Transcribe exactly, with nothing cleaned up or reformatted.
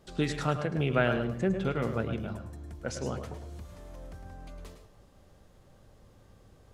Please contact me via LinkedIn, Twitter, or by email. Best of luck.